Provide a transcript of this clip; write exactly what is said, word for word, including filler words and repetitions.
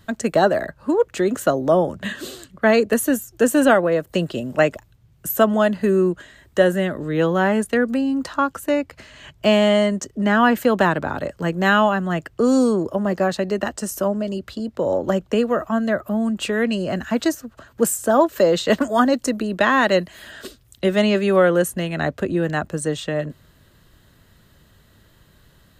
together. Who drinks alone, right? This is, this is our way of thinking. Like someone who doesn't realize they're being toxic. And now I feel bad about it. Like now I'm like, ooh, oh my gosh, I did that to so many people. Like they were on their own journey and I just was selfish and wanted to be bad. And if any of you are listening and I put you in that position,